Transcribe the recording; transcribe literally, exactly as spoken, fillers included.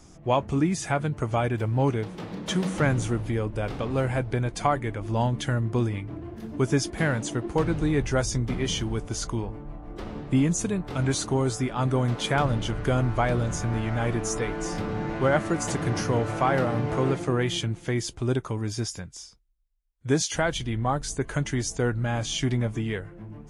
While police haven't provided a motive, two friends revealed that Butler had been a target of long-term bullying, with his parents reportedly addressing the issue with the school. The incident underscores the ongoing challenge of gun violence in the United States, where efforts to control firearm proliferation face political resistance. This tragedy marks the country's third mass shooting of the year,